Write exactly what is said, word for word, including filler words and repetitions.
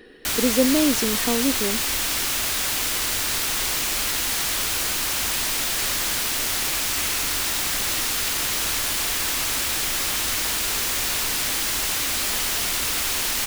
It is amazing how little.